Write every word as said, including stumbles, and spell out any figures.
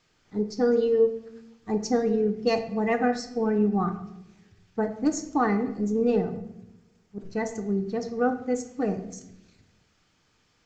until you, until you get whatever score you want. But this one is new. We just, we just wrote this quiz.